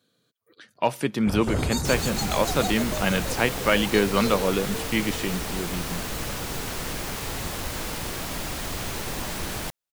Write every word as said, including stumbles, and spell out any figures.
Oft wird dem so Gekennzeichneten außerdem eine zeitweilige Sonderrolle im Spielgeschehen zugewiesen.